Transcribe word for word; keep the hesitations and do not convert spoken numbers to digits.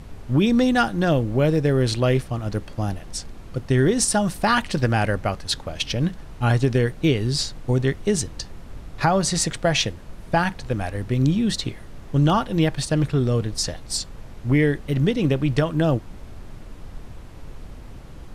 We may not know whether there is life on other planets, but there is some fact of the matter about this question. Either there is or there isn't. How is this expression, fact of the matter, being used here? Well, not in the epistemically loaded sense. We're admitting that we don't know